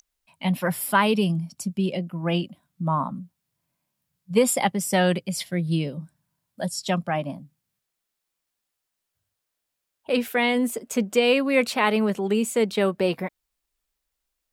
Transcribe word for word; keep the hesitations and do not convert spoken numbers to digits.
and for fighting to be a great mom. This episode is for you. Let's jump right in. Hey friends, today we are chatting with Lisa Jo Baker.